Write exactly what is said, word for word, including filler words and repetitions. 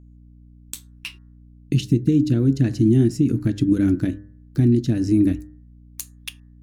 Ekiteeteeyi kyawe kya kinyaatsi okakigura nkahe kandi n'ekya zingahe?